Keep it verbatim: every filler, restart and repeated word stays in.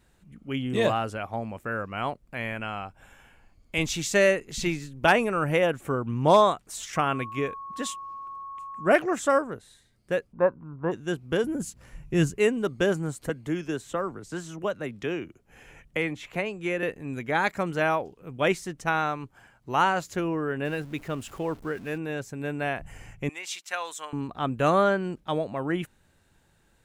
we utilize yeah. at home a fair amount. And uh, and she said she's banging her head for months trying to get just regular service. That, that this business is in the business to do this service. This is what they do. And she can't get it, and the guy comes out, wasted time, lies to her, and then it becomes corporate, and then this, and then that. And then she tells him, I'm done, I want my refund.